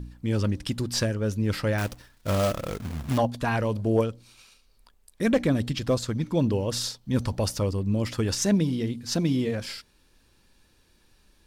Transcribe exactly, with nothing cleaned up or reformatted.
mi az, amit ki tud szervezni a saját uh, naptáradból. Érdekelne egy kicsit az, hogy mit gondolsz, mi a tapasztalatod most, hogy a személyi, személyes